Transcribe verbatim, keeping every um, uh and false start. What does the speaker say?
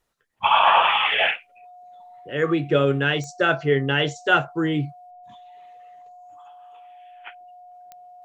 There we go. Nice stuff here. Nice stuff, Bree.